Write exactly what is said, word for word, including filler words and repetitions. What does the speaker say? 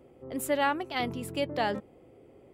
and ceramic anti-skid tiles